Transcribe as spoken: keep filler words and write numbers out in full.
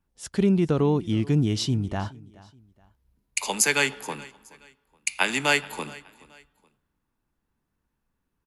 스크린 리더로 읽은 예시입니다. 검색 아이콘, 알림 아이콘,